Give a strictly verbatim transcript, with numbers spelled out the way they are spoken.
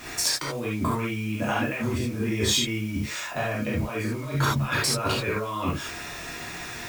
Going green and everything that E S G um, implies. We might come back to that later on.